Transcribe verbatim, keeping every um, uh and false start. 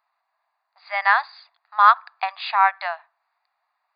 Zenas, Mark, and Sharda.